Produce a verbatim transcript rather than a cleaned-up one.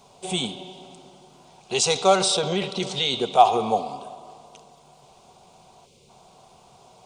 Les écoles se multiplient de par le monde.